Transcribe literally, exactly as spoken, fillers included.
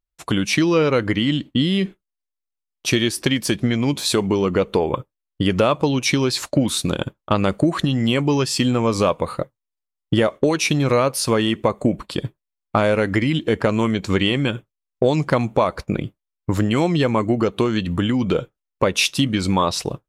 Включил аэрогриль и... Через тридцать минут все было готово. Еда получилась вкусная, а на кухне не было сильного запаха. Я очень рад своей покупке. Аэрогриль экономит время, он компактный. В нем я могу готовить блюда почти без масла.